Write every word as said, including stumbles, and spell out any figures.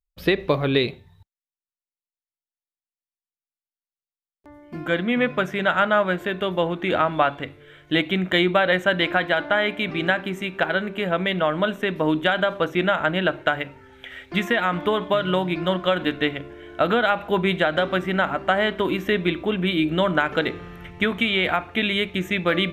से पहले। गर्मी में पसीना आना वैसे तो बहुत ही आम बात है, लेकिन कई बार ऐसा देखा जाता है कि बिना किसी कारण के हमें नॉर्मल से बहुत ज़्यादा पसीना आने लगता है, जिसे आमतौर पर लोग इग्नोर कर देते हैं। अगर आपको भी ज़्यादा पसीना आता है तो इसे बिल्कुल भी इग्नोर ना करें, क्योंकि ये आपके लिए किसी बड़ी